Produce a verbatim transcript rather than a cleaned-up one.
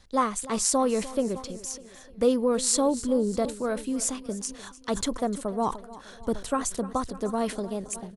Last, I saw your fingertips. They were so blue that for a few seconds I took them for rock, but thrust the butt of the rifle against them.